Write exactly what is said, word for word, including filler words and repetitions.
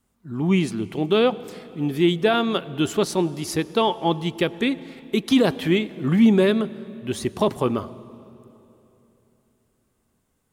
Louise Le Tondeur, une vieille dame de soixante-dix-sept ans, handicapée, et qu'il a tuée lui-même de ses propres mains.